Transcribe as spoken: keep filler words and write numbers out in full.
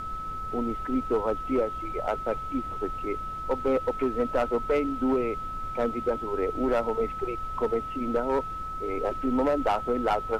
un iscritto qualsiasi al partito, perché ho, be- ho presentato ben due candidature, una come, iscritto, come sindaco eh, al primo mandato e l'altra